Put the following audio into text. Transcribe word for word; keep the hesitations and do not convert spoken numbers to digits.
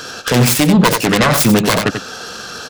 خیلی سیدی parce que maintenant si vous mettez un peu